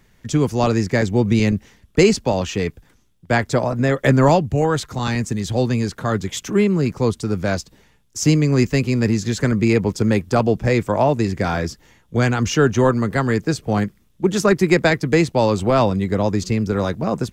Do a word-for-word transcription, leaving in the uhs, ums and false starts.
too, if a lot of these guys will be in baseball shape. Back to all, and they're and they're all Boris clients, and he's holding his cards extremely close to the vest, seemingly thinking that he's just going to be able to make double pay for all these guys. When I'm sure Jordan Montgomery at this point would just like to get back to baseball as well. And you got all these teams that are like, well, this